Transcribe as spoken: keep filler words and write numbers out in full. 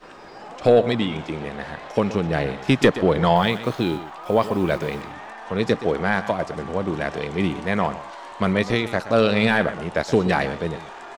โชคไม่ดีจริงๆเนี่ยนะฮะคนส่วนใหญ่ที่เจ็บป่วยน้อยก็คือเพราะว่าเขาดูแลตัวเองดีคนที่เจ็บป่วยมากก็อาจจะเป็นเพราะว่าดูแลตัวเองไม่ดีแน่นอนมันไม่ใช่แฟกเตอร์ง่ายๆแบบนี้แต่ส่วนใหญ่มันเป็นอย่าง